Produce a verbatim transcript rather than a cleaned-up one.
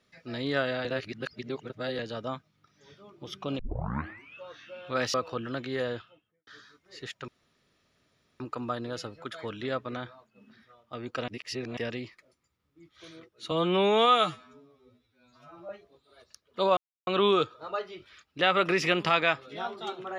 नहीं आया गिद्ध है ज़्यादा उसको वैसा खोलना की है सिस्टम कंबाइन का सब कुछ खोल लिया अपना। अभी करें तैयारी। सोनू तो अंगरू लिया फिर ग्रीस गन था का